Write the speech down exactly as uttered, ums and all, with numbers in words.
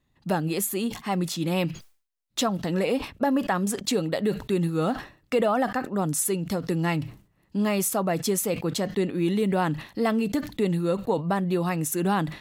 và nghĩa sĩ hai mươi chín em. Trong thánh lễ, ba mươi tám dự trưởng đã được tuyên hứa, kế đó là các đoàn sinh theo từng ngành. Ngay sau bài chia sẻ của cha tuyên úy liên đoàn là nghi thức tuyên hứa của ban điều hành sứ đoàn